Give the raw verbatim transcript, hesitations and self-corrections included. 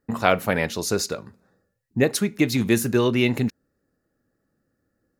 cloud financial system. NetSuite gives you visibility and control